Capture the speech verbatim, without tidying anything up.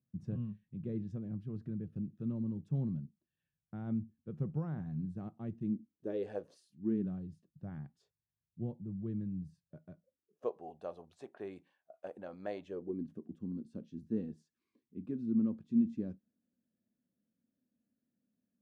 to mm. engage in something I'm sure is going to be a ph- phenomenal tournament. Um, but for brands, I, I think they have realised that what the women's uh, football does, or particularly uh, you know, major women's football tournaments such as this, it gives them an opportunity